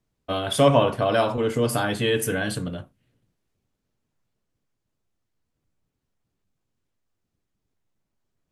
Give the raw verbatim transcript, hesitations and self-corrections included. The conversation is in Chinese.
呃，烧烤的调料，或者说撒一些孜然什么的。